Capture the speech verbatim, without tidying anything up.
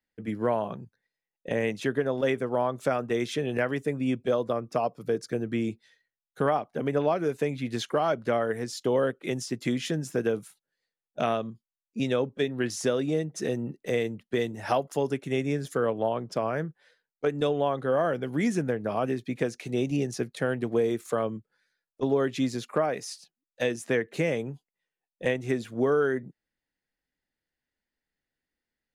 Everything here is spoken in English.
to be wrong. And you're going to lay the wrong foundation, and everything that you build on top of it's going to be corrupt. I mean, a lot of the things you described are historic institutions that have, um, you know, been resilient and and been helpful to Canadians for a long time, but no longer are. And the reason they're not is because Canadians have turned away from the Lord Jesus Christ as their king, and his word